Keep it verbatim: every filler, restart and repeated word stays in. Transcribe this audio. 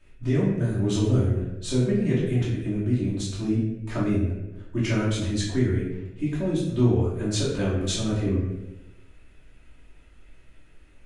The old man was alone, so when he had entered in obedience to the "Come in," which answered his query, he closed the door and sat down beside him.